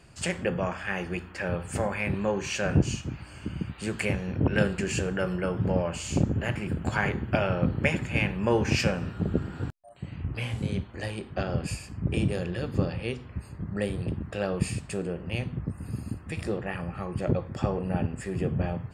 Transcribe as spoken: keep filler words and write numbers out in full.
check the ball height with the forehand motions. You can learn to serve them low balls that require a backhand motion. Many players either love a hit, playing close to the net, figure out how the opponent feels about